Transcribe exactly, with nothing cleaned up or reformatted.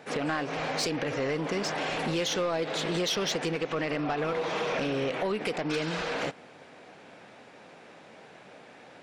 sin precedentes, y eso, ha hecho, y eso se tiene que poner en valor eh, hoy, que también